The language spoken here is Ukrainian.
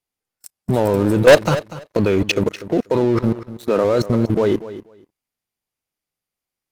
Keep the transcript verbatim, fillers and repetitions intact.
Мовив Людота, подаючи важку оружну в здоровезному бої.